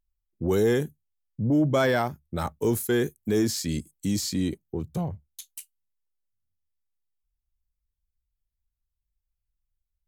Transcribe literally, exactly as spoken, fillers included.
wee gbuba ya na ofe na-esi isi ụtọ.